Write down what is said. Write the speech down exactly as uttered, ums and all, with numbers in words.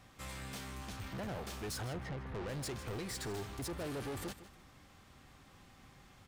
Now, this high-tech forensic police tool is available for